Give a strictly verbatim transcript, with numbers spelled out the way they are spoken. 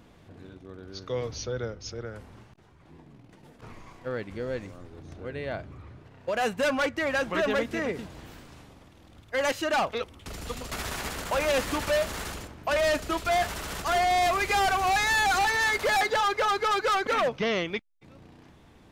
It is what it is. Let's go. Say that. Say that. Get ready. Get ready. Where they at? Oh, that's them right there. That's right them right there. there. Air that shit out. Oh yeah, stupid. Oh yeah, stupid. Oh yeah, we got him. Oh yeah. Oh yeah. Gang. Go, go, go, go, go. Gang.